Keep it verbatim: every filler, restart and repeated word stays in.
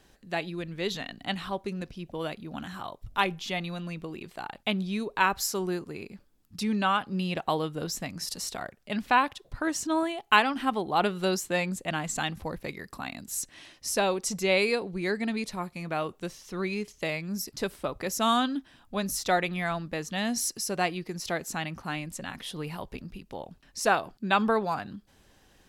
that you envision and helping the people that you want to help. I genuinely believe that. And you absolutely do not need all of those things to start. In fact, personally, I don't have a lot of those things and I sign four-figure clients. So today we are going to be talking about the three things to focus on when starting your own business so that you can start signing clients and actually helping people. So number one,